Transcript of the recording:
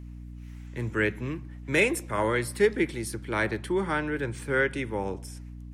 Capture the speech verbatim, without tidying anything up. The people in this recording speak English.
In Britain, mains power is typically supplied at two hundred thirty volts.